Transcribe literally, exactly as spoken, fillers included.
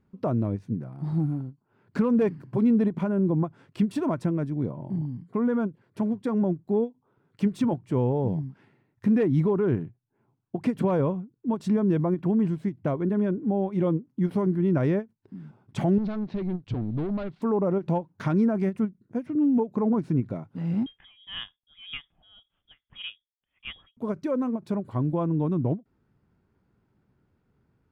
또 안 나와 있습니다. 그런데 본인들이 파는 것만 김치도 마찬가지고요. 음. 그러려면 청국장 먹고 김치 먹죠. 음. 근데 이거를 오케이 좋아요. 뭐 질염 예방에 도움이 줄 수 있다. 왜냐하면 뭐 이런 유수환균이 나의 음. 정상 세균종 노말 플로라를 더 강인하게 해줄 해주는 뭐 그런 거 있으니까. 네. 그거가 뛰어난 것처럼 광고하는 거는 너무